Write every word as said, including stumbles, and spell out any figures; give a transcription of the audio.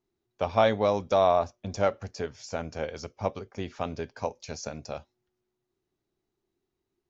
The Hywel Dda Interpretive Centre is a publicly funded culture centre.